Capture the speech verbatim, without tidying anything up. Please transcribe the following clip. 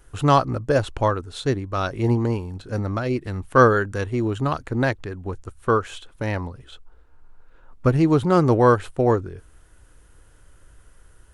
was not in the best part of the city by any means, and the mate inferred that he was not connected with the first families. But he was none the worse for this.